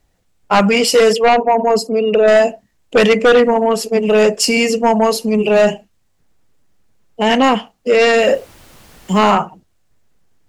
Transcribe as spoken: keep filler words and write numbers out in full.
अभी शेजवान मोमोज मिल रहा है, पेरी पेरी मोमोज मिल रहा है, चीज मोमोज मिल रहा है है ना ये। हाँ